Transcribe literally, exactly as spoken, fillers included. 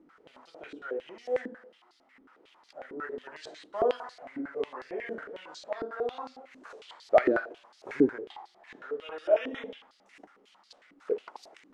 Put this right here. Alright, we're going to produce a spark. I'm going to go over here and turn the spark on. Not yet. Everybody ready?